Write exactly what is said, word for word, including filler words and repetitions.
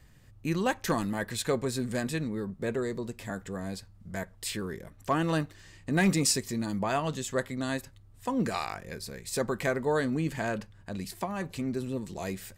Electron microscope was invented, and we were better able to characterize bacteria. Finally, in nineteen sixty-nine, biologists recognized fungi as a separate category, and we've had at least five kingdoms of life